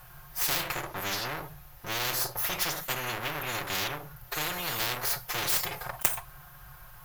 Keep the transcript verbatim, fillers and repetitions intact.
Psycho Vision was featured in the video game Tony Hawk's Pro Skater.